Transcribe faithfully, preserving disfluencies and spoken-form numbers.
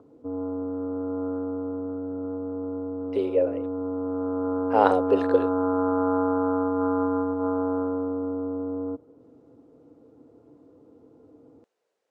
ठीक है भाई। हाँ हाँ बिल्कुल।